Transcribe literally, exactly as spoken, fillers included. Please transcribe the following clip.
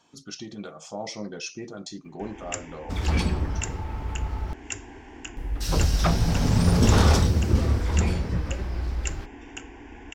Es besteht in der Erforschung der spätantiken Grundlagen der europäischen Kultur.